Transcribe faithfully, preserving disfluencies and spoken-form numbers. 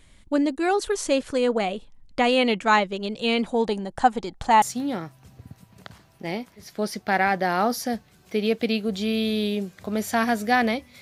When the girls were safely away, Diana driving and Anne holding the coveted plaid. Assim, ó, né? Se fosse parada a alça, teria perigo de começar a rasgar, né?